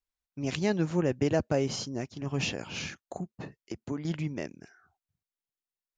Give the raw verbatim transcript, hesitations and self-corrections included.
Mais rien ne vaut la bella paesina qu'il recherche, coupe et polit lui-même.